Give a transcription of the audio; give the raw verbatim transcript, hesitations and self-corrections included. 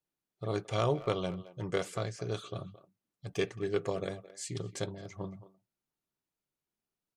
Yr oedd pawb welem yn berffaith heddychlon, a dedwydd y bore Sul Tyner hwnnw.